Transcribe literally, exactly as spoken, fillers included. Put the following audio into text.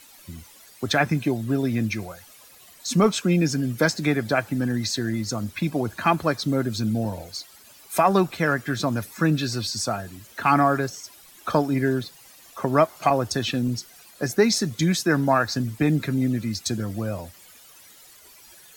which I think you'll really enjoy. Smokescreen is an investigative documentary series on people with complex motives and morals. Follow characters on the fringes of society, con artists, cult leaders, corrupt politicians, as they seduce their marks and bend communities to their will.